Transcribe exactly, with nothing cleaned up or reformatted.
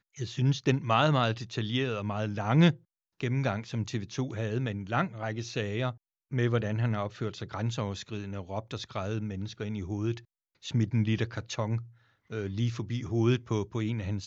Jeg synes, den meget, meget detaljerede og meget lange gennemgang, som T V to havde med en lang række sager, med hvordan han har opført sig grænseoverskridende, råbt og skreget mennesker ind i hovedet, smidt en liter karton øh, lige forbi hovedet på, på en af hans